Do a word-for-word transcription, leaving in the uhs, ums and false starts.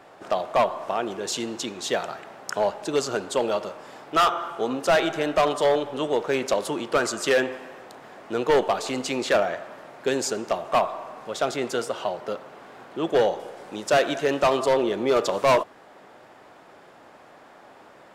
祷告，把你的心静下来。哦，这个是很重要的。那我们在一天当中，如果可以找出一段时间，能够把心静下来，跟神祷告，我相信这是好的。如果你在一天当中也没有找到